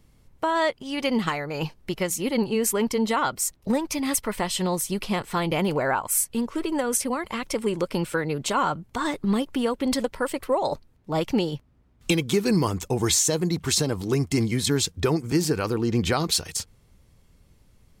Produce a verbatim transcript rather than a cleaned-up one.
But you didn't hire me because you didn't use LinkedIn Jobs. LinkedIn has professionals you can't find anywhere else, including those who aren't actively looking for a new job, but might be open to the perfect role, like me. In a given month, over seventy percent of LinkedIn users don't visit other leading job sites.